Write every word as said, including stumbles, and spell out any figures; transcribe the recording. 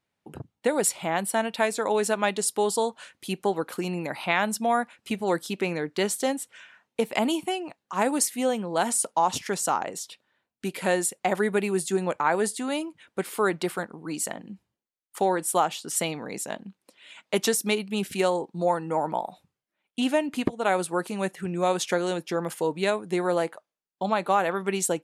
There was hand sanitizer always at my disposal. People were cleaning their hands more. People were keeping their distance. If anything, I was feeling less ostracized because everybody was doing what I was doing, but for a different reason. Forward slash the same reason. It just made me feel more normal. Even people that I was working with who knew I was struggling with germophobia, they were like, oh my God, everybody's like